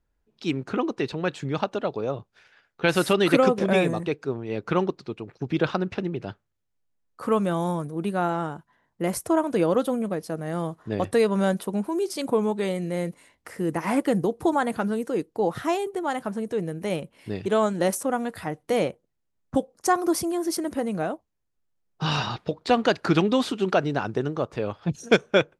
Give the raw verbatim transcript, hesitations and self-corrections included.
느낌 그런 것들이 정말 중요하더라고요. 그래서 저는 이제 그 그러, 분위기에 예. 맞게끔 예, 그런 것도 좀 구비를 하는 편입니다. 그러면 우리가 레스토랑도 여러 종류가 있잖아요. 네. 어떻게 보면 조금 후미진 골목에 있는 그 낡은 노포만의 감성이 또 있고 하이엔드만의 감성이 또 있는데 네. 이런 레스토랑을 갈 때 복장도 신경 쓰시는 편인가요? 아, 복장까지 그 정도 수준까지는 안 되는 것 같아요.